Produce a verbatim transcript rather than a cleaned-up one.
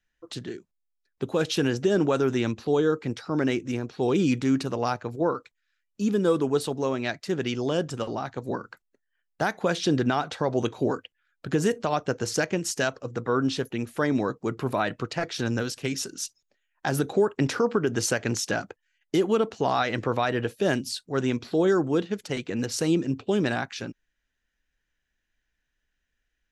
to do. The question is then whether the employer can terminate the employee due to the lack of work, even though the whistleblowing activity led to the lack of work. That question did not trouble the court because it thought that the second step of the burden-shifting framework would provide protection in those cases. As the court interpreted the second step, it would apply and provide a defense where the employer would have taken the same employment action